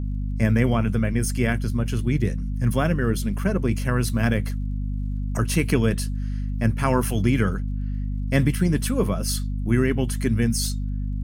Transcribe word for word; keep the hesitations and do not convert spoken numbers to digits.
and they wanted the Magnitsky Act as much as we did. And Vladimir was an incredibly charismatic, articulate, and powerful leader. And between the two of us, we were able to convince